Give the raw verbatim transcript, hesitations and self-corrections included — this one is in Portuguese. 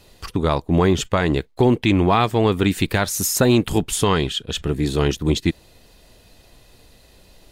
Portugal, como em Espanha, continuavam a verificar-se sem interrupções as previsões do Instituto.